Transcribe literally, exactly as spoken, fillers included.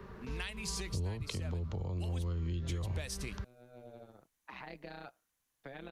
Локи Бобо, новое видео. حاجة فعلا